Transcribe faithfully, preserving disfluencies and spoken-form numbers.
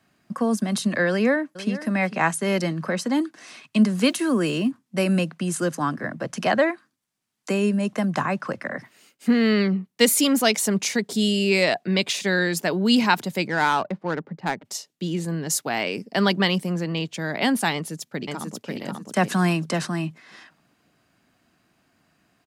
chemicals mentioned earlier, p-coumaric acid and quercetin, individually, they make bees live longer, but together, they make them die quicker. Hmm. This seems like some tricky mixtures that we have to figure out if we're to protect bees in this way. And like many things in nature and science, it's pretty complicated. It's pretty complicated. Definitely, definitely.